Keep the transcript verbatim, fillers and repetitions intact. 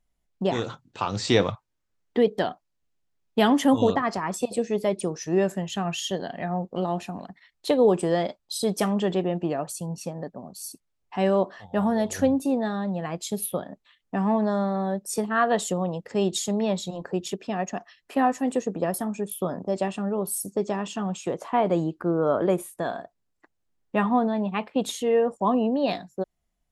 呀，是螃蟹吗？对的。阳澄湖呃，大闸蟹就是在九十月份上市的，然后捞上来，这个我觉得是江浙这边比较新鲜的东西。还有，然后呢，哦，春季呢，你来吃笋，然后呢，其他的时候你可以吃面食，你可以吃片儿串，片儿串就是比较像是笋，再加上肉丝，再加上雪菜的一个类似的。然后呢，你还可以吃黄鱼面和